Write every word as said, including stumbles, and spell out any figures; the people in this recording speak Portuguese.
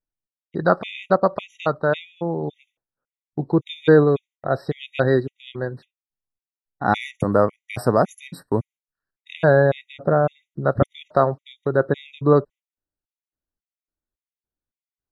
E dá pra, dá pra passar até o, o cotovelo acima da rede, pelo menos. Ah, então dá passa bastante, pô. É, dá pra, dá pra botar um pouco, dependendo do bloco.